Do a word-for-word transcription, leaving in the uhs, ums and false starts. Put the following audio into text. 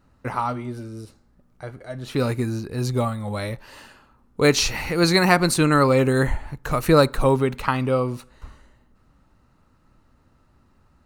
hobbies is, I, I just feel like is is going away, which it was going to happen sooner or later. I feel like COVID kind of